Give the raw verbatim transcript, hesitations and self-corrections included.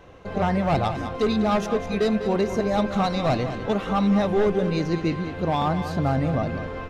कराने वाला, तेरी नाश को कीड़े मकोड़े सरेआम खाने वाले, और हम हैं वो जो नेज़े पे भी कुरान सुनाने वाले।